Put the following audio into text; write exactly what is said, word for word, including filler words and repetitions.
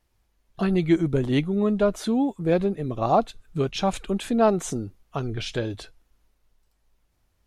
Einige Überlegungen dazu werden im Rat "Wirtschaft und Finanzen" angestellt.